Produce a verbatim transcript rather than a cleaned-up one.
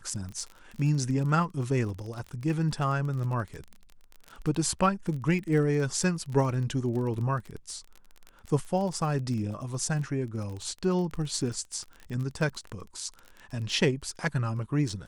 sense means the amount available at the given time in the market. But despite the great area since brought into the world markets, the false idea of a century ago still persists in the textbooks and shapes economic reasoning.